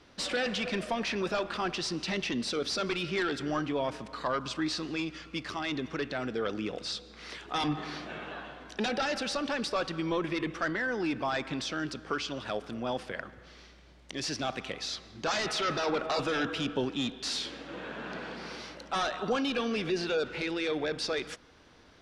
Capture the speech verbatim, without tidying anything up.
Strategy can function without conscious intention, so if somebody here has warned you off of carbs recently, be kind and put it down to their alleles. Um, now, diets are sometimes thought to be motivated primarily by concerns of personal health and welfare. This is not the case. Diets are about what other people eat. Uh, one need only visit a paleo website